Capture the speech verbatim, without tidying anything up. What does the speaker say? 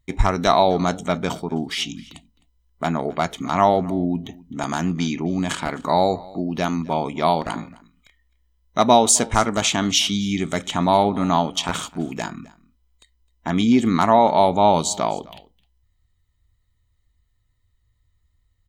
پرده آمد و بخروشید و نوبت مرا بود و من بیرون خرگاه بودم با یارم و با سپر و شمشیر و کمان و ناچخ بودم. امیر مرا آواز داد: